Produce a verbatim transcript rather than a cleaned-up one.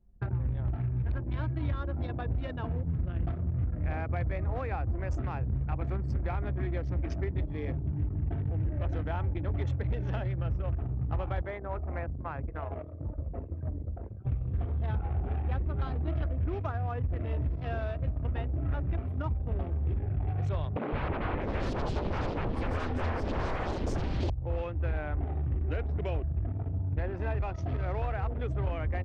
Ja. Das ist das erste Jahr, dass ihr bei Bier da oben seid. Äh, bei B N O ja, zum ersten Mal. Aber sonst, wir haben natürlich ja schon gespielt in Lee. Also wir haben genug gespielt, sage ich mal so. Aber bei B N O zum ersten Mal, genau. Ja, ihr habt sogar ein Didgeridoo bei euch in den äh, Instrumenten. Was gibt es noch so? So. Und ähm, selbst gebaut. Ja, das sind einfach Rohre, Abflussrohre, kein